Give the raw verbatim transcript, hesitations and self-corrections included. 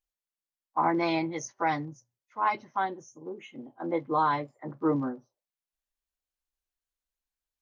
Arne and his friends try to find a solution amid lies and rumors.